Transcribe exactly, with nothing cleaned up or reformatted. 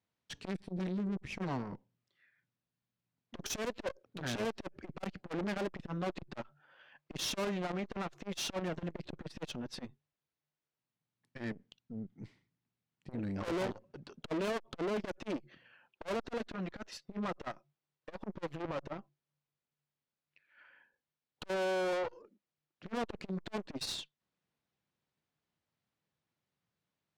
σκέφτονται λίγο πιο... Το ξέρετε, το ξέρετε, υπάρχει πολύ μεγάλη πιθανότητα η Sony να μην ήταν αυτή η Sony αν δεν υπήρχε το PlayStation, έτσι. Ε, τι εννοεί? Το, το, το, λέω, το λέω γιατί όλα τα ηλεκτρονικά της συστήματα έχουν προβλήματα. Το τμήμα των κινητών της